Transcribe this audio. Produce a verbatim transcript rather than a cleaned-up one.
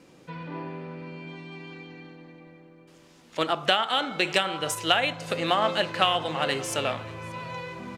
Und ab da an begann das Leid für Imam al-Kadhim alaihi salam.